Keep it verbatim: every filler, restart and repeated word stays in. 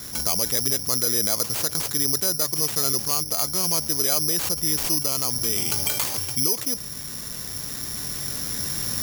තම කැබිනට් මණ්ඩලය නැවත සකස් කිරීමට දකුණු ඔස්ට්‍රේලියානු ප්‍රාන්ත අග්‍රාමාත්‍යවරයා මේ සතියේ සූදානම් වේ. ලෝකයේ